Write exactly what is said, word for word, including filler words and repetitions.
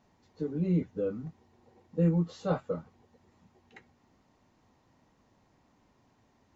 To leave them, they would suffer.